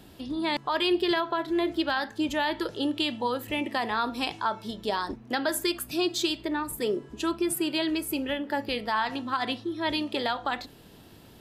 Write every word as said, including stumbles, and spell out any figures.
नहीं है। और इनके लव पार्टनर की बात की जाए तो इनके बॉयफ्रेंड का नाम है अभिज्ञान। नंबर सिक्स है चेतना सिंह, जो कि सीरियल में सिमरन का किरदार निभा रही है। इनके लव पार्टनर